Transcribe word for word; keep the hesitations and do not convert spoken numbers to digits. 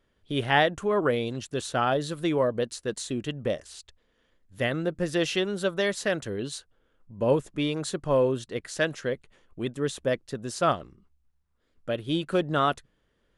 He had to arrange the size of the orbits that suited best, then the positions of their centers, both being supposed eccentric with respect to the Sun. But he could not